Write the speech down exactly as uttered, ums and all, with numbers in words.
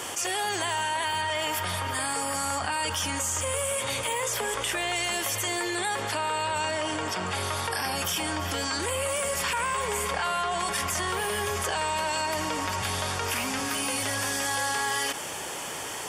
alive. Now all I can see is we're drifting apart. I can't believe how it all turned out. Bring me to life.